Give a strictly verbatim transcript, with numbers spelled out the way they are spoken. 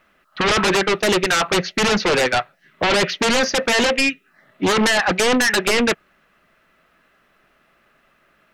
थोड़ा बजट होता है लेकिन आपको एक्सपीरियंस हो जाएगा। और एक्सपीरियंस से पहले भी ये मैं अगेन एंड अगेन